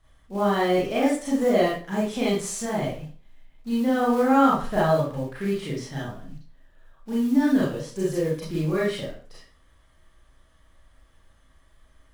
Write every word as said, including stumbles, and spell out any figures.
Why, as to that, I can't say. You know, we're all fallible creatures, Helen. We none of us deserve to be worshipped.